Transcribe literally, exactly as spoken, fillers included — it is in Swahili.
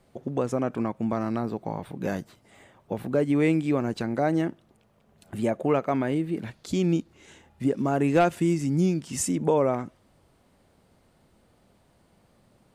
kubwa sana tunakumbana nazo kwa wafugaji. Wafugaji wengi wanachanganya vyakula kama hivi, lakini malighafi hizi nyingi si bora.